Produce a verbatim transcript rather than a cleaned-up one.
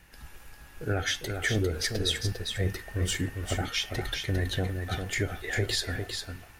L'architecture de la station a été conçue par l'architecte canadien Arthur Erickson.